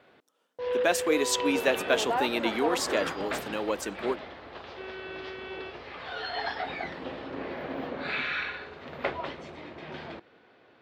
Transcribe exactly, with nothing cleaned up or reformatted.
The best way to squeeze that special thing into your schedule is to know what's important.